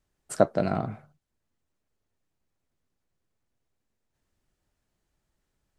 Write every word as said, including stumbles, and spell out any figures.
暑かったな。